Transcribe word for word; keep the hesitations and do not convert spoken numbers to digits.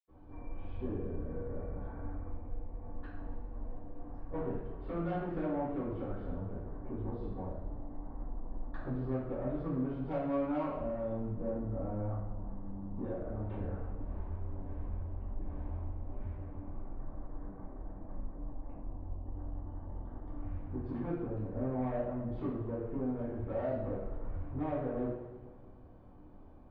Shit. Okay, so in that case, I won't kill the sharks then. Okay, because what's the point? I just let the I just let the mission time run out, and then uh, yeah, I don't care. It's a good thing. I don't know why I'm sort of like feeling like it's bad, but it's not like I like